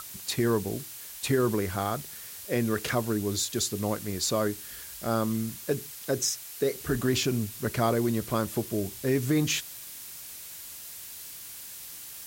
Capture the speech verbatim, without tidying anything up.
terrible, terribly hard, and recovery was just a nightmare. So um, it, it's that progression, Ricardo, when you're playing football. Eventually,